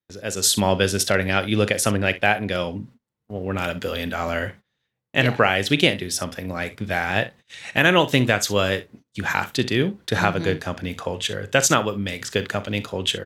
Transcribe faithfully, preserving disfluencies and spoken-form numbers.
as a small business starting out, you look at something like that and go, well, we're not a billion dollar enterprise. Yeah. We can't do something like that. And I don't think that's what you have to do to have mm-hmm. a good company culture. That's not what makes good company culture.